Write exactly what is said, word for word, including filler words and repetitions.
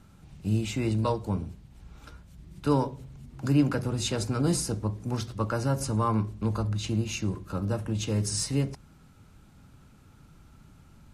и еще есть балкон, то грим, который сейчас наносится, может показаться вам, ну, как бы чересчур, когда включается свет.